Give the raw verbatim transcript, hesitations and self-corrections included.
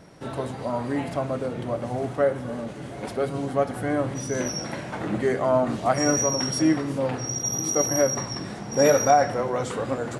Coach um, Reed was talking about that throughout the whole practice, man. Especially when we was about to film, he said we get um, our hands on the receiver, you know, stuff can happen. They had a back that rushed for one hundred